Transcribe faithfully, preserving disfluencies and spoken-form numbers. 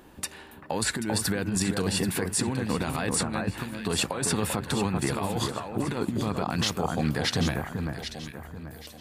Ausgelöst werden sie durch Infektionen oder Reizungen, durch äußere Faktoren wie Rauch oder Überbeanspruchung der Stimme.